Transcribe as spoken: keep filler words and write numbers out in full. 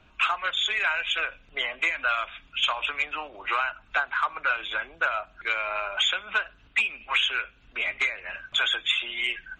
他们虽然是缅甸的少数民族武装，但他们的人的这个身份并不是缅甸人，这是其一。